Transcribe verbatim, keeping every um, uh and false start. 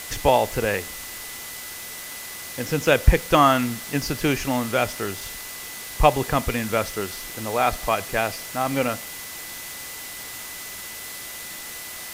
baseball today. And since I picked on institutional investors, public company investors in the last podcast, now I'm going to